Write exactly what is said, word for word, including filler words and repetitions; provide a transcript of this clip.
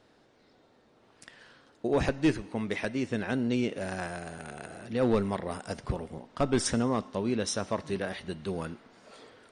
وأحدثكم بحديث عني لأول مرة أذكره. قبل سنوات طويلة سافرت إلى إحدى الدول